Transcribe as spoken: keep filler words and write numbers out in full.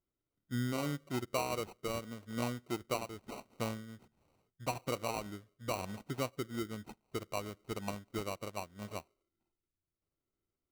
Não cortar as pernas, não cortar as ações, dá trabalho, dá, mas tu já sabias antes de tratar esse sermão que ia dar trabalho, não já?